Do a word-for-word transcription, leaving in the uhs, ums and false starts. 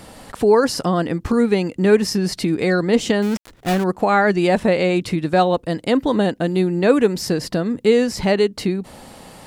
force on improving notices to air missions and require the F A A to develop and implement a new NOTAM system is headed to